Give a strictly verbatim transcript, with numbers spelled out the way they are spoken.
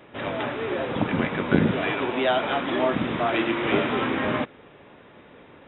They might come back later. It'll be out, out the market by